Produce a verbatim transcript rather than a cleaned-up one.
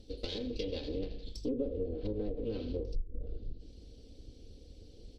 phải một trên dạng nhé. Như vậy là hôm nay cũng làm một